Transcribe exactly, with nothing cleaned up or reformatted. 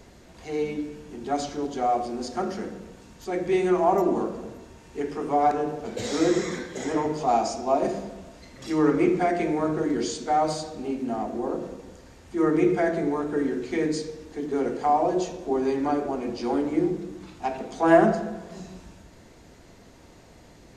paid industrial jobs in this country. It's like being an auto worker. It provided a good middle-class life. If you were a meatpacking worker, your spouse need not work. If you were a meatpacking worker, your kids could go to college, or they might want to join you at the plant.